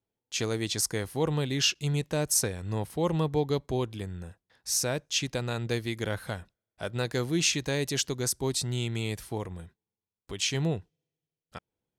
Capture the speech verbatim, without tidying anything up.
Человеческая форма лишь имитация, но форма Бога подлинна. Сат Читананда Виграха. Однако вы считаете, что Господь не имеет формы. Почему?